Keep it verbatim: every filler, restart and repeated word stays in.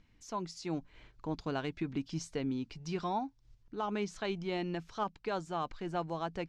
Sanctions contre la République islamique d'Iran. L'armée israélienne frappe Gaza après avoir attaqué